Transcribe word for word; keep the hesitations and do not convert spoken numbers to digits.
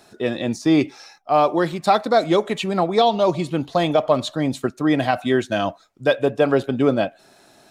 and, and see uh, where he talked about Jokic. You know, we all know he's been playing up on screens for three and a half years now that, that Denver has been doing that.